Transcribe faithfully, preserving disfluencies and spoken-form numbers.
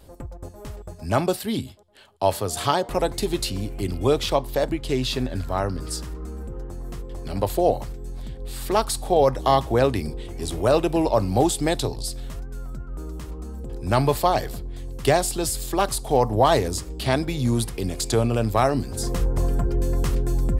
Number three, offers high productivity in workshop fabrication environments. Number four, flux cord arc welding is weldable on most metals. Number five, gasless flux cord wires can be used in external environments.